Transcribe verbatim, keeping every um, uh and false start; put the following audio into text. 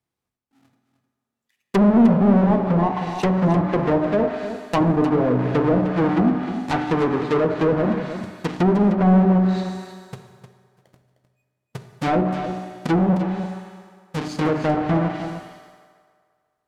Not, check mark the breakfast, find the grade. The rest will be activated. So let's go ahead. The breathing sounds, right? Breathe. Let's select that one.